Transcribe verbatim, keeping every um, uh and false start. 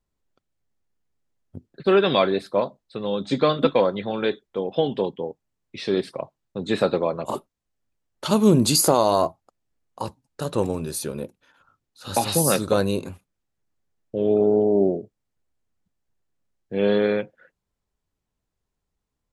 それでもあれですか？その時間とかは日本列島、本島と一緒ですか？時差とかはなく。あ、多分時差あったと思うんですよね。さ、あ、さそうなんですか。すがに。おー。えー、